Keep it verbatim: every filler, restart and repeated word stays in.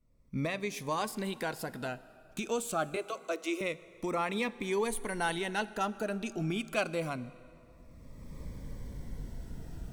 ਮੈਂ ਵਿਸ਼ਵਾਸ ਨਹੀਂ ਕਰ ਸਕਦਾ ਕਿ ਉਹ ਸਾਡੇ ਤੋਂ ਅਜਿਹੇ ਪੁਰਾਣੀਆਂ ਪੀ ਓ ਐੱਸ ਪ੍ਰਣਾਲੀਆਂ ਨਾਲ ਕੰਮ ਕਰਨ ਦੀ ਉਮੀਦ ਕਰਦੇ ਹਨ।